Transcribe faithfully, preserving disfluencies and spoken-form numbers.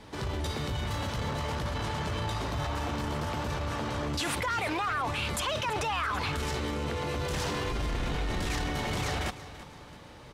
You've got him now! Take him down!